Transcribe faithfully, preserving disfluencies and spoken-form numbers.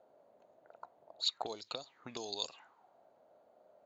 сколько доллар